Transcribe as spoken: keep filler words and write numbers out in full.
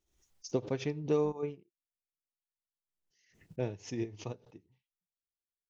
Sto facendo i- Eh sì, infatti.